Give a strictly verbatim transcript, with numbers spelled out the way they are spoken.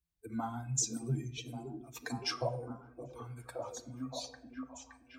the mind's illusion of control upon the cosmos.